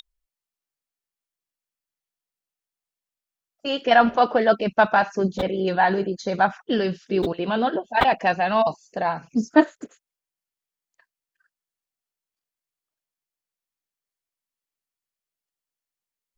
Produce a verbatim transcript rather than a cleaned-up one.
Sì, che era un po' quello che papà suggeriva. Lui diceva, fallo in Friuli, ma non lo fare a casa nostra.